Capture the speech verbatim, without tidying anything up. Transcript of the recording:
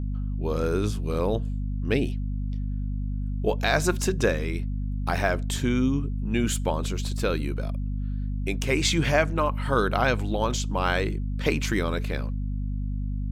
was, well, me. Well, as of today, I have two new sponsors to tell you about. In case you have not heard, I have launched my Patreon account.